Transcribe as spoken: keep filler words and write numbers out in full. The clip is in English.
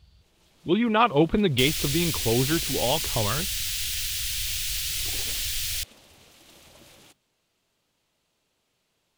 Will you not open the gates of the enclosure to all comers?